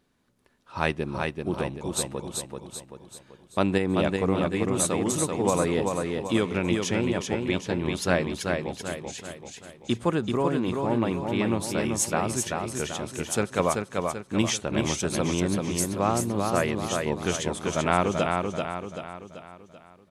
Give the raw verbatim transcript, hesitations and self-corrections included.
Hajdemo, hajdemo, udom Gospodu. Pandemija koronavirusa uzrokovala je i ograničenja po pitanju zajedničkog posta. I pored brojnih online prijenosa iz različitih kršćanskih crkava, ništa ne može zamijeniti stvarno zajedništvo kršćanskog naroda.